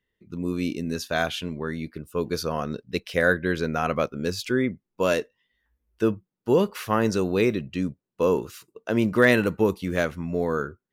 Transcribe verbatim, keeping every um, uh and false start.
the movie in this fashion where you can focus on the characters and not about the mystery, but the book finds a way to do both. I mean, granted, a book you have more